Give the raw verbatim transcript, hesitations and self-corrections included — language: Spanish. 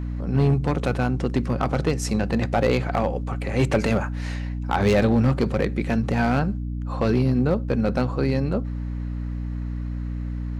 no importa tanto, tipo, aparte si no tenés pareja, o porque ahí está el tema. Había algunos que por ahí picanteaban, jodiendo, pero no tan jodiendo.